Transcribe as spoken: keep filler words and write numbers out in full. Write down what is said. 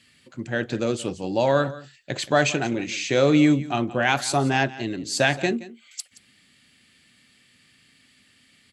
compared to those with a lower expression. I'm going to show you um, graphs on that in a second.